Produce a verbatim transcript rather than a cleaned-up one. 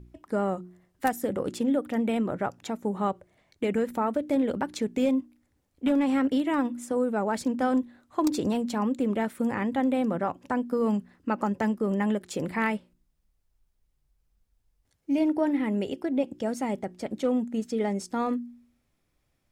G và sửa đổi chiến lược răn đe mở rộng cho phù hợp để đối phó với tên lửa Bắc Triều Tiên. Điều này hàm ý rằng Seoul và Washington không chỉ nhanh chóng tìm ra phương án răn đe mở rộng tăng cường mà còn tăng cường năng lực triển khai. Liên quân Hàn Mỹ quyết định kéo dài tập trận chung Vigilant Storm.